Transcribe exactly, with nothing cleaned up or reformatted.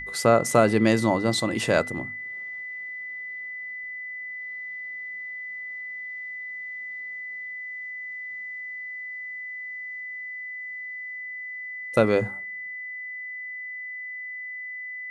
Yoksa sadece mezun olacaksın sonra iş hayatı mı? Tabii.